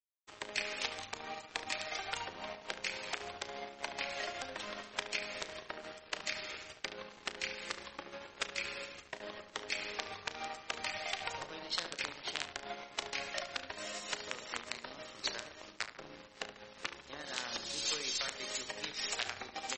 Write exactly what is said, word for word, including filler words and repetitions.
Okay na siya, okay na siya. Yan, uh, ito'y barbecue beef.